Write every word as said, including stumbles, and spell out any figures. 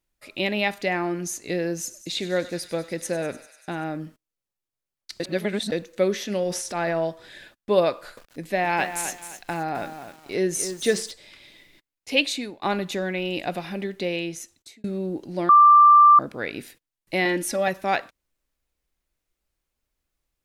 Annie F. Downs is, she wrote this book. It's a, um, a devotional style book that uh, is just takes you on a journey of one hundred days to learn more brave. And so I thought